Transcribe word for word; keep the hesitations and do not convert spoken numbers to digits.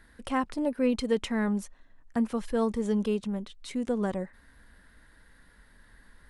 The captain agreed to the terms and fulfilled his engagement to the letter.